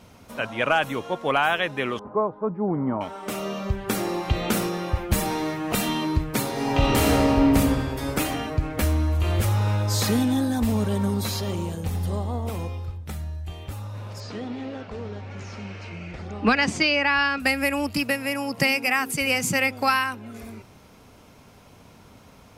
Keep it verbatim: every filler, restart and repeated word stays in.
di Radio Popolare dello scorso giugno. Se nell'amore non sei al top, se nella gola ti senti. Buonasera, benvenuti, benvenute, grazie di essere qua.